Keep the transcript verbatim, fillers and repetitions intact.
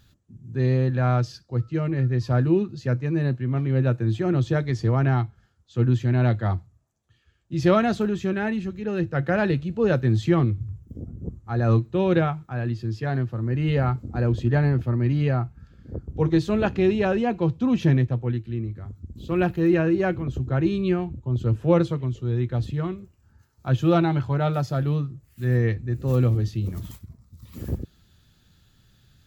de las cuestiones de salud se atienden en el primer nivel de atención, o sea que se van a solucionar acá. Y se van a solucionar, y yo quiero destacar al equipo de atención, a la doctora, a la licenciada en enfermería, a la auxiliar en enfermería, porque son las que día a día construyen esta policlínica. Son las que día a día, con su cariño, con su esfuerzo, con su dedicación, ayudan a mejorar la salud de, de todos los vecinos.